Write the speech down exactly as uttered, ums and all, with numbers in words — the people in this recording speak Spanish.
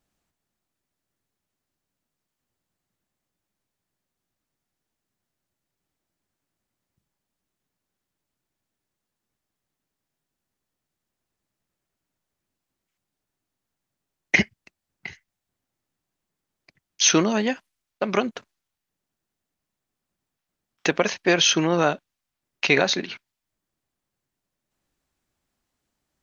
Tsunoda ya, tan pronto. ¿Te parece peor Tsunoda que Gasly?